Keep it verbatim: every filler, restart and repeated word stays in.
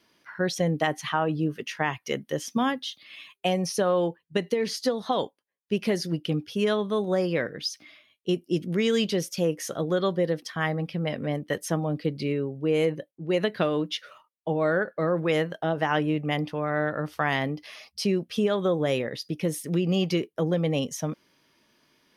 person, that's how you've attracted this much. And so, but there's still hope because we can peel the layers. It it really just takes a little bit of time and commitment that someone could do with with a coach or or with a valued mentor or friend to peel the layers, because we need to eliminate some